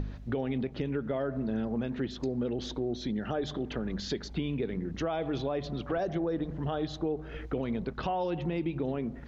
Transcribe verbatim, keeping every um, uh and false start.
going into kindergarten and elementary school, middle school, senior high school, turning sixteen, getting your driver's license, graduating from high school, going into college maybe, going